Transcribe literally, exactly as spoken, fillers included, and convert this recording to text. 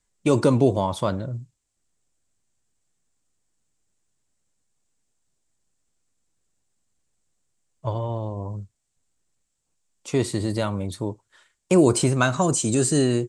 又更不划算了。哦，确实是这样，没错。诶，我其实蛮好奇，就是